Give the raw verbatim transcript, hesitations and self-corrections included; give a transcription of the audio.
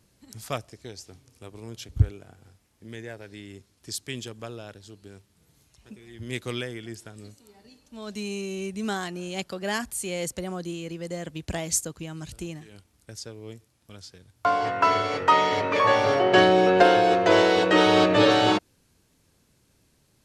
Infatti questo, la pronuncia è quella immediata, di ti spinge a ballare subito. I miei colleghi lì stanno... Sì, sì, a ritmo di, di mani. Ecco, grazie e speriamo di rivedervi presto qui a Martina. Grazie a voi, buonasera.